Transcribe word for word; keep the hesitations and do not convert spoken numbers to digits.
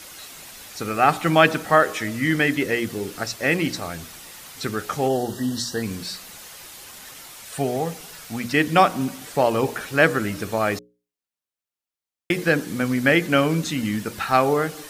so that after my departure you may be able at any time to recall these things. For we did not follow cleverly devised when we made known to you the power